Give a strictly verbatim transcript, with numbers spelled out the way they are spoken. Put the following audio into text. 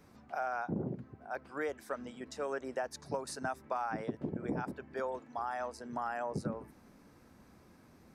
uh, a grid from the utility that's close enough by? Do we have to build miles and miles of